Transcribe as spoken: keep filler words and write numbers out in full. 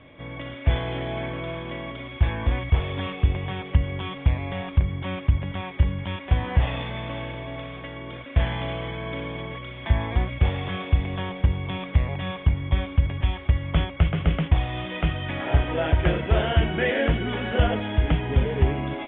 Like a